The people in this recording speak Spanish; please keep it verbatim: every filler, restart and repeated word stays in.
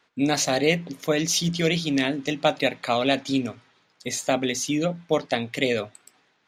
Nazaret fue el sitio original del Patriarcado latino, establecido por Tancredo.